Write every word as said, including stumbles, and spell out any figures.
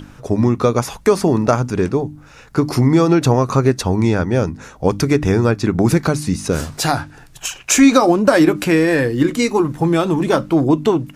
고물가가 섞여서 온다 하더라도 그 국면을 정확하게 정의하면 어떻게 대응할지를 모색할 수 있어요. 자, 추위가 온다 이렇게 일기예보를 보면 우리가 또 옷도